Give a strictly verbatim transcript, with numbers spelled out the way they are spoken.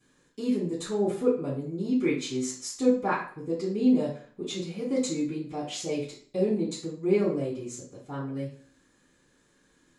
Even the tall footman in knee breeches stood back with a demeanour which had hitherto been vouchsafed only to the real ladies of the family.